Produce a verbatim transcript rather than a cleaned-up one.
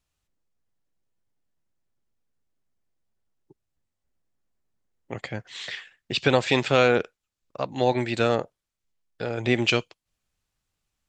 Okay. Ich bin auf jeden Fall ab morgen wieder äh, Nebenjob.